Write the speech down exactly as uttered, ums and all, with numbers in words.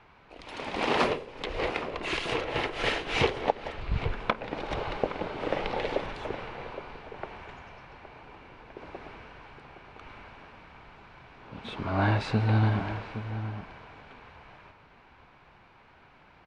Some molasses in it.